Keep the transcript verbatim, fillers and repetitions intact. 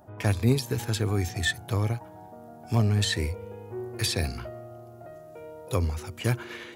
Κανείς δεν θα σε βοηθήσει τώρα, μόνο εσύ, εσένα. Το μάθα πια